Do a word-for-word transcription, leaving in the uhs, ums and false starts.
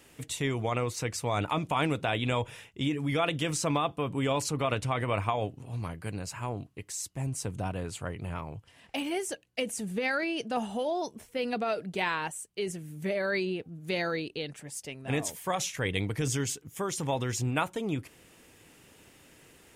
two one oh six one. I'm fine with that. You know, we got to give some up, but we also got to talk about how, oh my goodness, how expensive that is right now. It is. It's very, the whole thing about gas is very, very interesting, though. And it's frustrating because there's, first of all, there's nothing you can